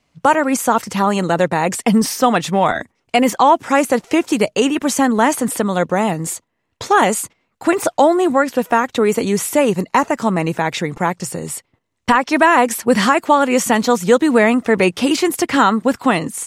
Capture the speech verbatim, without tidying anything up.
buttery soft Italian leather bags, and so much more. And is all priced at fifty to eighty percent less than similar brands. Plus, Quince only works with factories that use safe and ethical manufacturing practices. Pack your bags with high-quality essentials you'll be wearing for vacations to come with Quince.